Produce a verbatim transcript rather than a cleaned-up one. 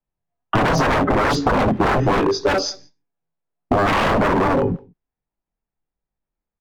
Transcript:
Einer seiner größten Entwürfe ist das Around the Globe.